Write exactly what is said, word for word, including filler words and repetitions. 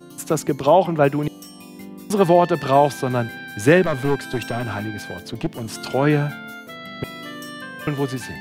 das gebrauchen, weil du nicht unsere Worte brauchst, sondern selber wirkst durch dein heiliges Wort. So gib uns Treue, wo sie sind.